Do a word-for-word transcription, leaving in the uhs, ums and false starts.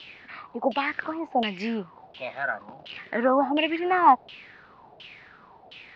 एगो बात कही सोना जी। कह रहा हूँ रउआ हमरे भी ना